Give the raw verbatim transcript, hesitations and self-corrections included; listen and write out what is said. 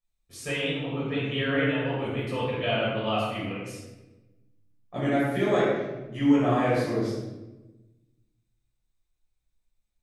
Seeing, what we've been hearing, and what we've been talking about over the last few weeks? I mean, I feel like you and I are sort of